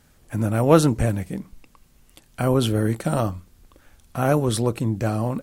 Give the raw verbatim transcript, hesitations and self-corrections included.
And then I wasn't panicking. I was very calm. I was looking down